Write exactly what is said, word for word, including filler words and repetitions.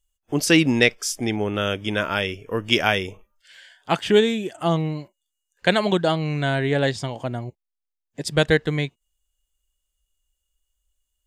unsay next nimo na ginaay or giay? Actually, ang kana man gud ang na-realize nako kanang it's better to make